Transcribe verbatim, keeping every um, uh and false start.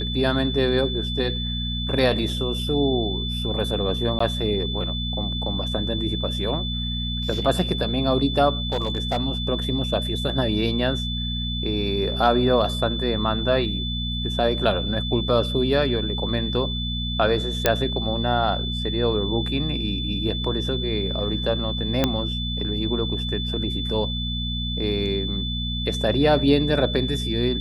Efectivamente veo que usted realizó su, su reservación hace, bueno, con, con bastante anticipación. Lo que pasa es que también ahorita, por lo que estamos próximos a fiestas navideñas, eh, ha habido bastante demanda y usted sabe, claro, no es culpa suya, yo le comento, a veces se hace como una serie de overbooking y, y es por eso que ahorita no tenemos el vehículo que usted solicitó. Eh, estaría bien de repente si hoy